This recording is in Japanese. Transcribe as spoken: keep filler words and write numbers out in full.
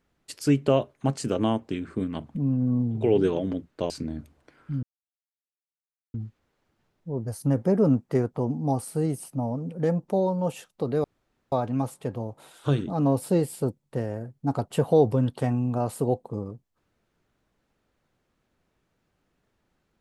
落ち着いた街だなっていう風なとうころん。では思ったですね。うんそうですね。ベルンっていうと、もうスイスの連邦の首都ではありますけど、はい。あの、スイスって、なんか地方分権がすごく